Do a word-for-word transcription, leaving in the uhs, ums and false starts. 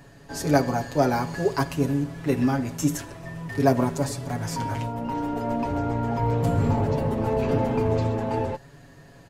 Ce laboratoire-là pour acquérir pleinement le titre de laboratoire supranational.